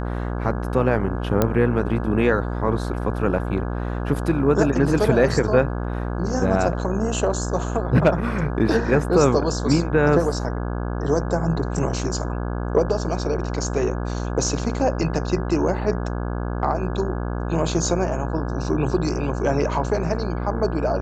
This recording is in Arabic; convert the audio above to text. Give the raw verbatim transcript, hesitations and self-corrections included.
حد طالع من شباب ريال مدريد ونجح خالص الفترة الأخيرة. شفت الواد اللي لا اللي نزل في طالع يا الآخر اسطى. ده؟ يا ما ده تفكرنيش يا اسطى. إيش- يا يا اسطى، اسطى بص بص مين ده يا هفهمك بس اسطى؟ حاجه. الواد ده عنده اتنين وعشرين سنه. الواد ده اصلا من احسن لعيبه الكاستيا. بس الفكره انت بتدي واحد عنده اتنين وعشرين سنه، يعني المفروض المفروض المفروض- يعني حرفيا هاني محمد